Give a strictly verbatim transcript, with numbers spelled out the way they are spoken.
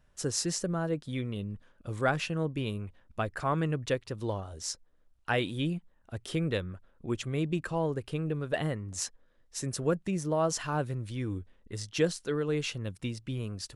It's a systematic union of rational being by common objective laws, that is, a kingdom which may be called a kingdom of ends, since what these laws have in view is just the relation of these beings to